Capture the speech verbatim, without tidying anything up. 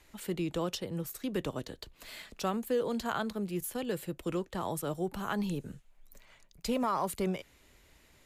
für die deutsche Industrie bedeutet. Trump will unter anderem die Zölle für Produkte aus Europa anheben. Thema auf dem